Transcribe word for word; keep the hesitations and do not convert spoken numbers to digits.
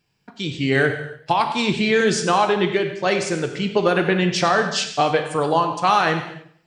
hockey here. Hockey here is not in a good place, and the people that have been in charge of it for a long time